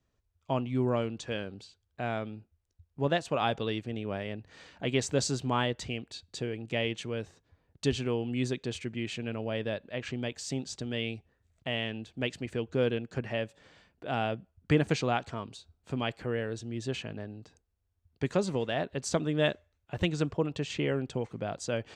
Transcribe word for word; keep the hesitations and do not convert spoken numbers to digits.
on your own terms. Um, well, that's what I believe anyway. And I guess this is my attempt to engage with digital music distribution in a way that actually makes sense to me and makes me feel good and could have uh, beneficial outcomes for my career as a musician. And because of all that, it's something that I think is important to share and talk about. So